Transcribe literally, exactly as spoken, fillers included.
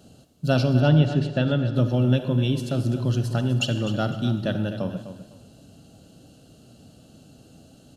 Zarządzanie systemem z dowolnego miejsca z wykorzystaniem przeglądarki internetowej.